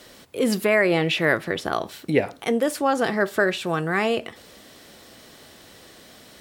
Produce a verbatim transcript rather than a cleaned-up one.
is very unsure of herself. Yeah. And this wasn't her first one, right?